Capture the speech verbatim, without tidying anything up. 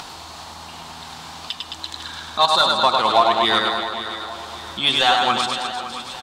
I also have a bucket of water here. Use that once